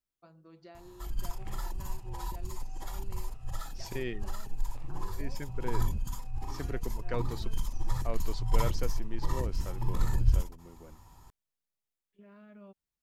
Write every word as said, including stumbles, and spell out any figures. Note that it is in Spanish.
cuando ya, ya dominan algo, ya les sale, ya sí, algo, sí, siempre, siempre como que autosup autosuperarse a sí mismo es algo, es algo muy bueno. Claro.